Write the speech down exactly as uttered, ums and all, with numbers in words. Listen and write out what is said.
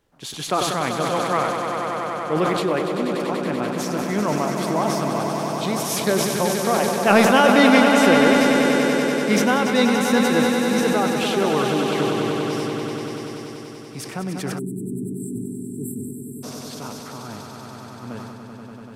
Just, just stop crying. Don't, don't cry. They'll look at you like, what are you talking about? This is a funeral. I just lost someone. Jesus says, don't cry. Now, he's not being insensitive. He's not being insensitive. He's about to show her who he truly is. He's coming to her.